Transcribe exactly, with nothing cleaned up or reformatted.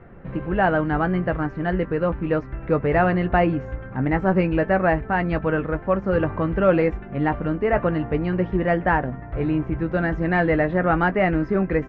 Articulada una banda internacional de pedófilos que operaba en el país. Amenazas de Inglaterra a España por el refuerzo de los controles en la frontera con el Peñón de Gibraltar. El Instituto Nacional de la Yerba Mate anunció un crecimiento